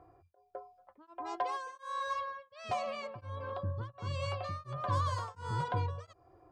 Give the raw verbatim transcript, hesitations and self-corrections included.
हम